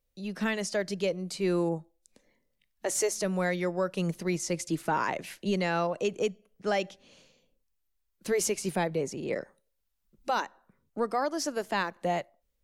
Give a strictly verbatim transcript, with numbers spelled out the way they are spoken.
you kind of start to get into a system where you're working three sixty-five, you know, it, it like three sixty-five days a year. But regardless of the fact that